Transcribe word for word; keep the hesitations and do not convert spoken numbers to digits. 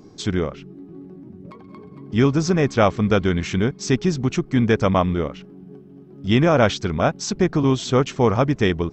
sürüyor. Yıldızın etrafında dönüşünü, sekiz buçuk günde tamamlıyor. Yeni araştırma, Speculous Search for Habitable,